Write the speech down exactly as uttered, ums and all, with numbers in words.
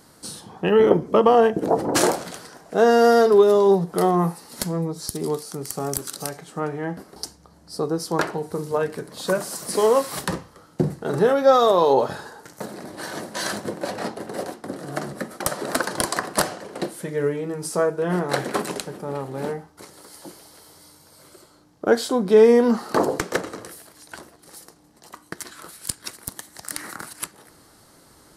Here we go. Bye-bye. And we'll go, well, let's see what's inside this package right here. So this one opens like a chest, sort of. And here we go. Figurine inside there. I'll check that out later. Actual game.